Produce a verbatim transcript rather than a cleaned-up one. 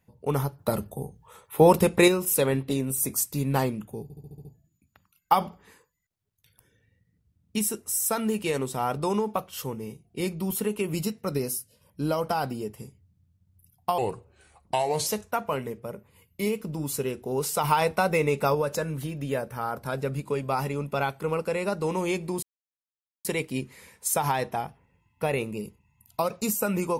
उनहत्तर को, fourth April seventeen sixty nine को। अब इस संधि के अनुसार दोनों पक्षों ने एक दूसरे के विजित प्रदेश लौटा दिए थे और आवश्यकता पड़ने पर एक दूसरे को सहायता देने का वचन भी दिया था। अर्थात जब भी कोई बाहरी उन पर आक्रमण करेगा, दोनों एक दूसरे की सहायता करेंगे। और इस संधि को